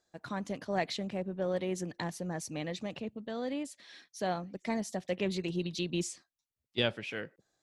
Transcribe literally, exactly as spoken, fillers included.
content collection capabilities and S M S management capabilities. So the kind of stuff that gives you the heebie-jeebies. Yeah, for sure.